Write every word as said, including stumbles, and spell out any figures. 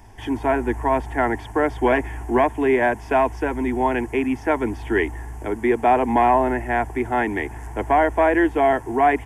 side of the Crosstown Expressway, roughly at South seventy-one and eighty-seventh Street. That would be about a mile and a half behind me. The firefighters are right